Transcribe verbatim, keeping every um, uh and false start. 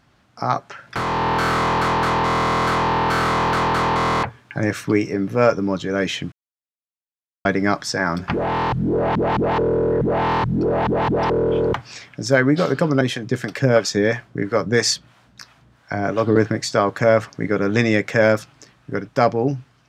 up. And if we invert the modulation, sliding up sound. And so we've got the combination of different curves here. We've got this uh, logarithmic style curve, we've got a linear curve, we've got a double,